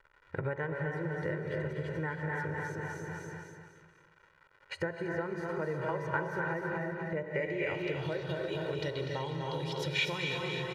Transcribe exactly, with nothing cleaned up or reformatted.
Aber dann versuchte er mich, das nicht merken zu lassen. Statt wie sonst vor dem Haus anzuhalten, fährt Daddy auf dem Holperweg unter dem Baum durch zur Scheune,